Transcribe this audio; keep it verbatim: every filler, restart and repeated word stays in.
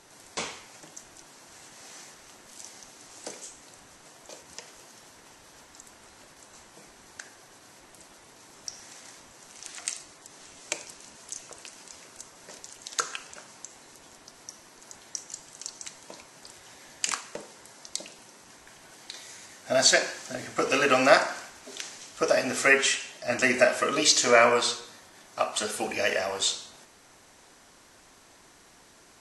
And that's it. Now you can put the lid on that, put that in the fridge and leave that for at least two hours, up to forty-eight hours.